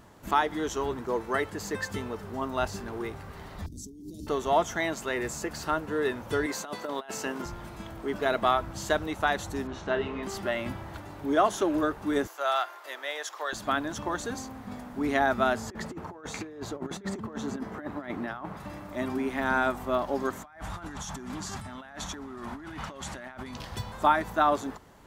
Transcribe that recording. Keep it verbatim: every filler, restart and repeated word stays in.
Five years old and go right to sixteen with one lesson a week. So those all translated, six hundred thirty something lessons. We've got about seventy-five students studying in Spain. We also work with uh, Emmaus correspondence courses. We have uh, sixty courses, over sixty courses in print right now, and we have uh, over five hundred students. And last year we were really close to having five thousand